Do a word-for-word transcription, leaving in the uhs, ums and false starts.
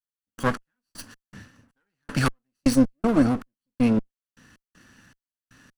podcast. Very happy holiday season to you. We hope you're keeping